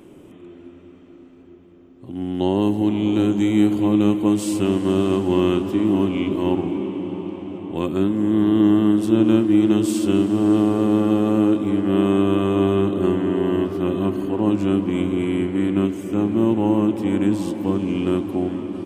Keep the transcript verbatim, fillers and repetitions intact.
الله الذي خلق السماوات والأرض وأنزل من السماء ماء فأخرج به من الثمرات رزقا لكم